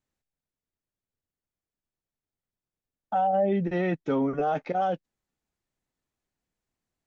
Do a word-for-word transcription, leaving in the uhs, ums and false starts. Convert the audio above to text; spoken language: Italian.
Hai detto una caccia.